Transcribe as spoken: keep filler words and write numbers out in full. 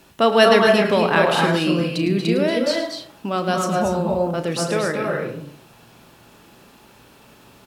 But whether, but whether people, people actually, actually do do it, it well, that's, well, that's a whole, whole other story. story.